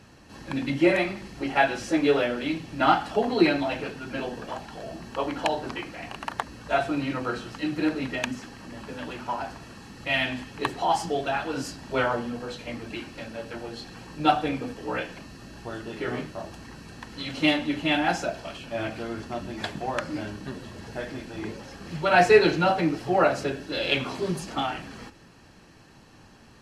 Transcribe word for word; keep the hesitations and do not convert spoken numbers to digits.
In the beginning, we had a singularity, not totally unlike at the middle of the black hole, but we call it the Big Bang. That's when the universe was infinitely dense and infinitely hot. And it's possible that was where our universe came to be, and that there was nothing before it. Where did it come from? You can't, you can't ask that question. And if there was nothing before it, then technically... When I say there's nothing before it, I said it includes time.